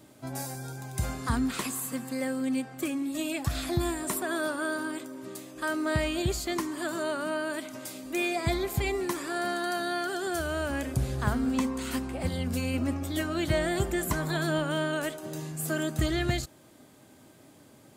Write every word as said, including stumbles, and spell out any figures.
عم حس بلون الدنيا أحلى صار، عم عيش نهار بألف نهار، عم يضحك قلبي مثل ولاد صغار، صرت المش